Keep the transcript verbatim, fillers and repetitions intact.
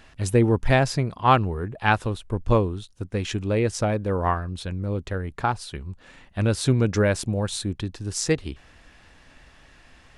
As they were passing onward, Athos proposed that they should lay aside their arms and military costume and assume a dress more suited to the city.